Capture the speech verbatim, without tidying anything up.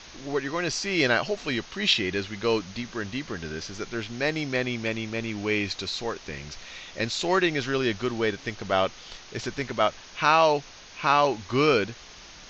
what you're going to see, and I hopefully appreciate as we go deeper and deeper into this, is that there's many, many, many, many ways to sort things. And sorting is really a good way to think about, is to think about how, how good